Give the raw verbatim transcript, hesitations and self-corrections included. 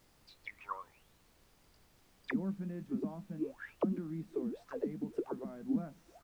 enjoy. The orphanage was often under-resourced and able to provide less